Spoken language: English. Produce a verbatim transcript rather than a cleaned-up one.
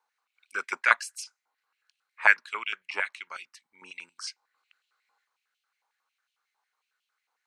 that the texts had coded Jacobite meanings.